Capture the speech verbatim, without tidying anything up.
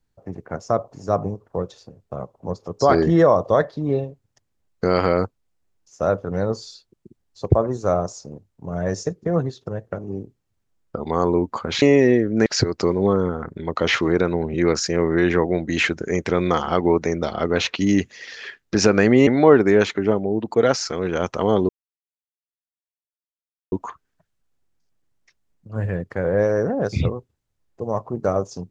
Ele cara, sabe pisar bem forte, assim, tá? Mostra, tô Sei. aqui, ó, tô aqui, hein? Aham. Sabe? Pelo menos só pra avisar, assim. Mas sempre tem um risco, né, cara? E- Tá maluco. Acho que nem que se eu tô numa, numa cachoeira, num rio, assim, eu vejo algum bicho entrando na água ou dentro da água, acho que precisa nem me morder, acho que eu já morro do coração já, tá maluco. É, cara, é, é só tomar cuidado, assim.